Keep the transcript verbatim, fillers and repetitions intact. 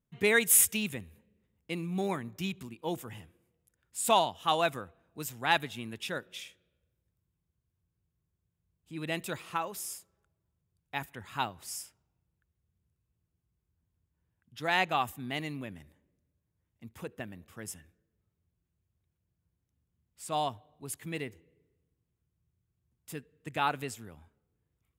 buried Stephen and mourned deeply over him. Saul, however, was ravaging the church. He would enter house after house, drag off men and women, and put them in prison. Saul was committed to the God of Israel.